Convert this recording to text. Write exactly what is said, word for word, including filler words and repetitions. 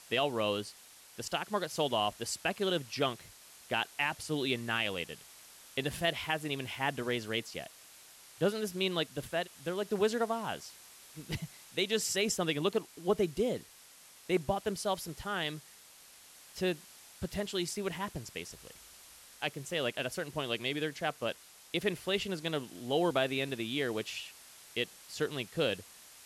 They all rose. The stock market sold off. The speculative junk got absolutely annihilated. And the Fed hasn't even had to raise rates yet. Doesn't this mean like the Fed, they're like the Wizard of Oz. They just say something and look at what they did. They bought themselves some time to potentially see what happens, basically. I can say like at a certain point, like maybe they're trapped, but if inflation is going to lower by the end of the year, which it certainly could,